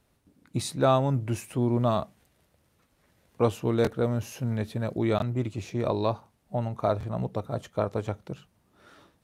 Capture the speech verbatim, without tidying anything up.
İslam'ın düsturuna, Resul-i Ekrem'in sünnetine uyan bir kişiyi Allah onun karşına mutlaka çıkartacaktır.